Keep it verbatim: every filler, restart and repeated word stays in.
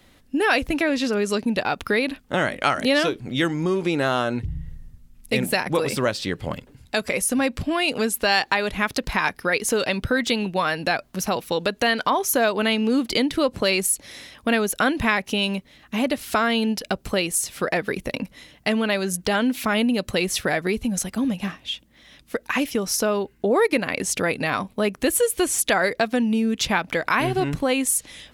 No, I think I was just always looking to upgrade. All right, all right. You know? So you're moving on. Exactly. What was the rest of your point? Okay, so my point was that I would have to pack, right? So I'm purging one, that was helpful. But then also when I moved into a place, when I was unpacking, I had to find a place for everything. And when I was done finding a place for everything, I was like, oh my gosh, for, I feel so organized right now. Like this is the start of a new chapter. I mm-hmm. have a place